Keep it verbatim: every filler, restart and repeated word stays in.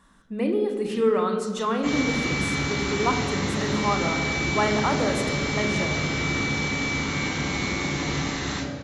Many of the Hurons joined in the feast with reluctance and horror, while others took pleasure.